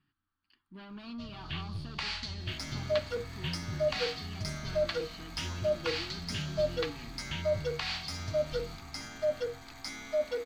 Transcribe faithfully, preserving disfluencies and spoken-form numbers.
Romania also declared its public support for Croatia joining the European Union.